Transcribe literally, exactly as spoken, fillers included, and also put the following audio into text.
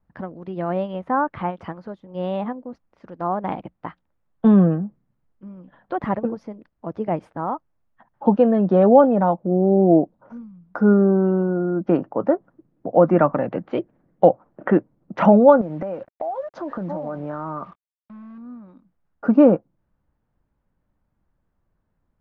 그럼 우리 여행에서 갈 장소 중에 한 곳으로 넣어놔야겠다. 음. 음, 또 다른 그- 곳은 어디가 있어? 거기는 예원이라고 음, 그게 있거든? 뭐 어디라 그래야 되지? 어, 그 정원인데 엄청 큰 어, 정원이야. 음, 그게